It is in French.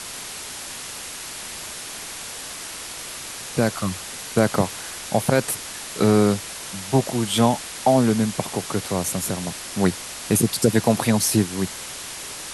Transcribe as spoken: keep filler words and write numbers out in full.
D'accord, d'accord. En fait, euh, beaucoup de gens ont le même parcours que toi, sincèrement. Oui. Et c'est tout à fait compréhensible, oui.